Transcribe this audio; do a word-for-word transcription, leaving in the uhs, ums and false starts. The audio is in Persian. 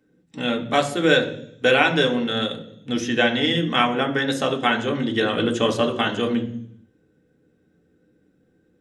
بسته به برند اون نوشیدنی معمولا بین صد و پنجاه میلی گرم الی چهارصد و پنجاه میلی